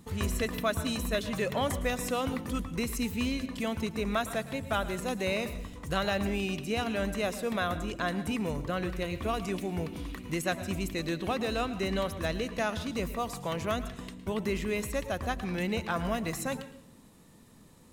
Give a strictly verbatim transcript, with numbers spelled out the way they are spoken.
Et cette fois-ci, il s'agit de onze personnes, toutes des civils qui ont été massacrées par des A D F dans la nuit d'hier lundi à ce mardi à Ndimo, dans le territoire d'Irumu. Des activistes de droits de l'homme dénoncent la léthargie des forces conjointes pour déjouer cette attaque menée à moins de cinq